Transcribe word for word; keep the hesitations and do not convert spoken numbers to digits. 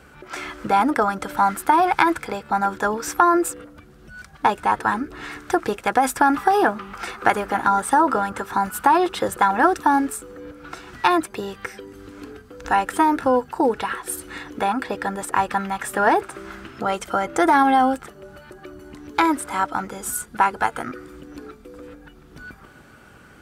Then go into font style and click one of those fonts, like that one, to pick the best one for you. But you can also go into font style, choose download fonts and pick, for example, Kujas. Then click on this icon next to it, wait for it to download and tap on this back button.